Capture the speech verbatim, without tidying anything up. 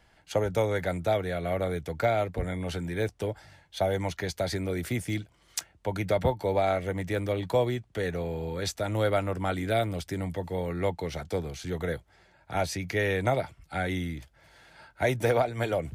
sobre todo de Cantabria, a la hora de tocar, ponernos en directo. Sabemos que está siendo difícil. Poquito a poco va remitiendo el COVID, pero esta nueva normalidad nos tiene un poco locos a todos, yo creo. Así que nada, ahí, ahí te va el melón.